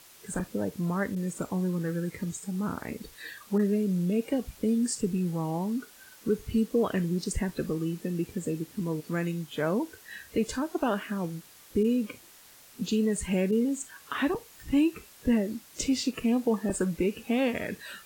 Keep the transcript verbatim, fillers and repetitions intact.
because I feel like Martin is the only one that really comes to mind, where they make up things to be wrong with people and we just have to believe them because they become a running joke. They talk about how big Gina's head is. I don't think that Tisha Campbell has a big head.